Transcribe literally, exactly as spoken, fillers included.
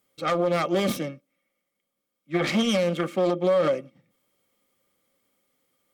I will not listen. Your hands are full of blood.